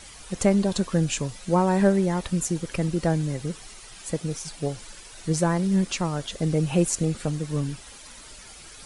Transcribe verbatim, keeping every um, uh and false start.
"Attend Doctor Grimshaw, while I hurry out and see what can be done, Mary," said Missus Ward, resigning her charge, and then hastening from the room.